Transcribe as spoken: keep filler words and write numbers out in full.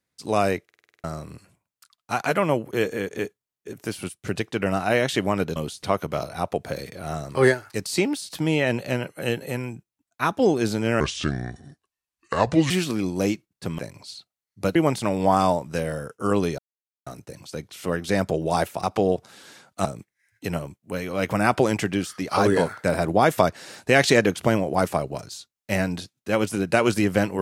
like, um, I, I don't know it, it, if this was predicted or not. I actually wanted to talk about Apple Pay. Um, oh yeah, it seems to me, and and and, and Apple is an interesting. Apple's usually late to things, but every once in a while they're early on things. Like for example, Wi-Fi. Apple. Um, You know, like when Apple introduced the iBook oh, yeah. that had Wi-Fi, they actually had to explain what Wi-Fi was, and that was the that was the event where